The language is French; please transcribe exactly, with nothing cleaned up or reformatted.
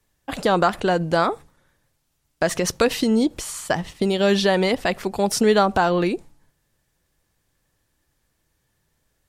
qui embarque là-dedans parce que c'est pas fini puis ça finira jamais, fait qu'il faut continuer d'en parler.